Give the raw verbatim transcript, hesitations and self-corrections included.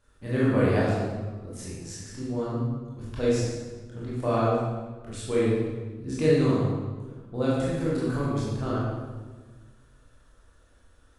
And everybody has them. Let's see, sixty-one with placing, twenty-five persuaded. It is getting on. We'll have two-thirds of Congress in time.